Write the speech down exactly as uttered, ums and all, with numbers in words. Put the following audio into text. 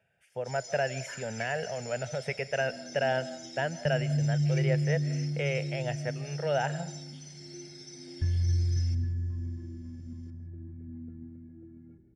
forma tradicional, o bueno, no sé qué tra tra tan tradicional podría ser, eh, en hacer un rodaja.